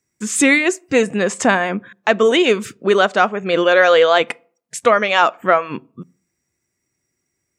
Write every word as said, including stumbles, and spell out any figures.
serious business time. I believe we left off with me literally, like, storming out from